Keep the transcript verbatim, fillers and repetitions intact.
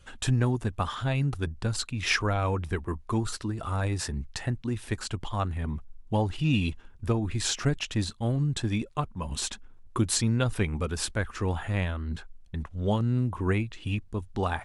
to know that behind the dusky shroud there were ghostly eyes intently fixed upon him, while he, though he stretched his own to the utmost, could see nothing but a spectral hand, and one great heap of black